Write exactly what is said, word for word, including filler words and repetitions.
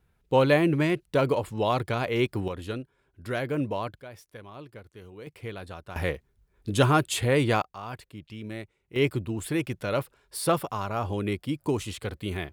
Poland میں، tug of war کا ایک ورژن ڈریگن بوٹ کا استعمال کرتے ہوئے کھیلا جاتا ہے، جہاں چھ یا آٹھ کی ٹیمیں ایک دوسرے کی طرف صف آرا ہونے کی کوشش کرتی ہیں۔